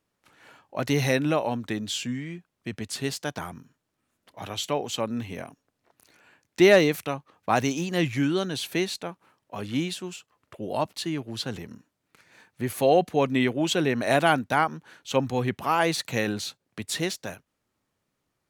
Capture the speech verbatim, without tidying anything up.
Og det handler om den syge ved Betesda-dammen. Og der står sådan her. Derefter var det en af jødernes fester, og Jesus drog op til Jerusalem. Ved forporten i Jerusalem er der en dam, som på hebraisk kaldes Betesda.